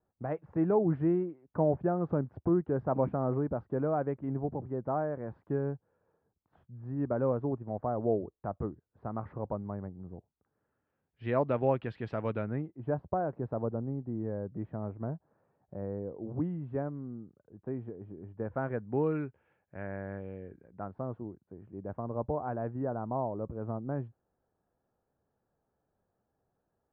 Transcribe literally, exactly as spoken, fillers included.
Ben, c'est là où j'ai confiance un petit peu que ça va changer, parce que là, avec les nouveaux propriétaires, est-ce que tu te dis, ben là, eux autres, ils vont faire « Wow, t'as peu, ça marchera pas de même avec nous autres. » J'ai hâte de voir qu'est-ce que ça va donner. J'espère que ça va donner des, euh, des changements. Euh, oui, j'aime, tu sais, je, je, je défends Red Bull, euh, dans le sens où je les défendrai pas à la vie, à la mort. Là, présentement, je